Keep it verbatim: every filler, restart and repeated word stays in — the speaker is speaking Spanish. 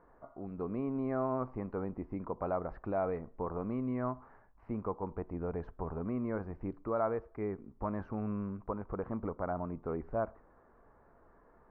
un dominio, ciento veinticinco palabras clave por dominio, cinco competidores por dominio. Es decir, tú a la vez que pones un pones por ejemplo para monitorizar